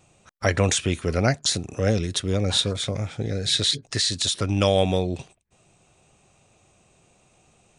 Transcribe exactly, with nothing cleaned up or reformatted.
I don't speak with an accent, really, to be honest. So, so you know, it's just this is just a normal